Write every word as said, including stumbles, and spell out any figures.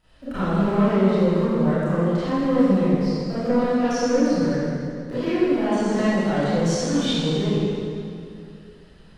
The problem wanted to do good work for an Italian of years, like going past the Rosenberg, but here the glass is magnified to its astonishing degree.